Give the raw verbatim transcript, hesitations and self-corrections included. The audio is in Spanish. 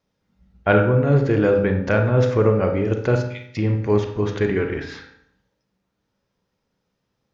Algunas de las ventanas fueron abiertas en tiempos posteriores.